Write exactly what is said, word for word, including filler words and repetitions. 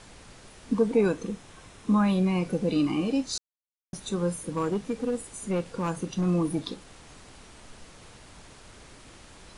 Dobro jutro. Moje ime je Katarina Erić. Ću vas voditi kroz svet klasične muzike.